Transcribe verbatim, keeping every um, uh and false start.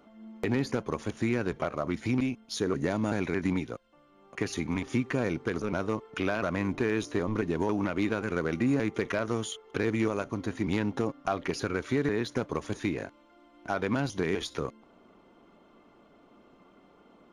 En esta profecía de Parravicini, se lo llama el redimido. ¿Qué significa el perdonado? Claramente este hombre llevó una vida de rebeldía y pecados, previo al acontecimiento, al que se refiere esta profecía. Además de esto,